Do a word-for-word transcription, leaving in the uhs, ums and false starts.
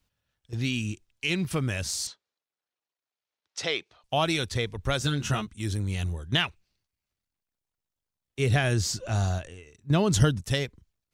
the infamous tape, audio tape of President Trump using the N-word. Now, it has, uh, no one's heard the tape.